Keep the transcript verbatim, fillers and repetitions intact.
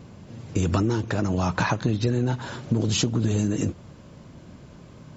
iyo bannaankana waa ka xaqiijinaynaa muqdisho gudaheedana